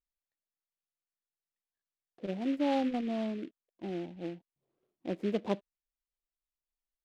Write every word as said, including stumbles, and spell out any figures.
네 혼자 하면은 어 어 아 진짜 밥